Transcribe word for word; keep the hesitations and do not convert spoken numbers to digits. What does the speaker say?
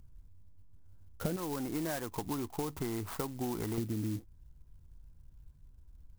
Kano woni inaare ko ɓuri ko toye coggu e leydi ndi.